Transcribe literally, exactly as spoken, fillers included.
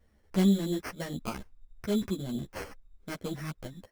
Ten minutes went by. Twenty minutes. Nothing happened.